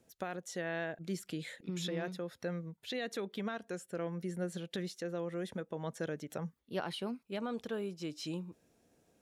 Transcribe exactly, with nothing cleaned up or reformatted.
wsparcie bliskich i mhm. przyjaciół, w tym przyjaciółki Marty, z którą biznes rzeczywiście założyłyśmy pomocy rodzicom. Ja, Asiu? Ja mam troje dzieci.